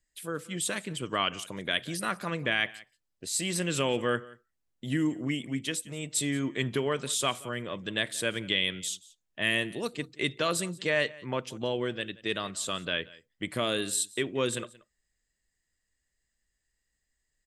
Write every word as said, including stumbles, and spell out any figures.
for a few seconds with Rodgers coming back. He's not coming back. The season is over. You, we, we just need to endure the suffering of the next seven games. And look, it, it doesn't get much lower than it did on Sunday because it was an